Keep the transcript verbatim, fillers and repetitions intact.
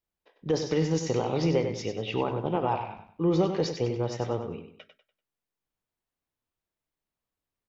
Després de ser la residència de Joana de Navarra, l'ús del castell va ser reduït.